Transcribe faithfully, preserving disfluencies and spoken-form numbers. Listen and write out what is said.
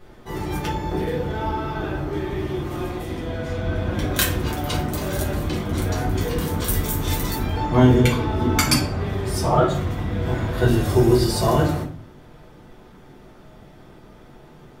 هاي الصاج، خلي الخبز الصاج.